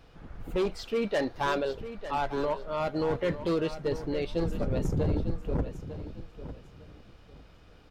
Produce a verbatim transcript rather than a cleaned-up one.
Fleet Street and Tamil are, no, are noted tourist destinations for Western.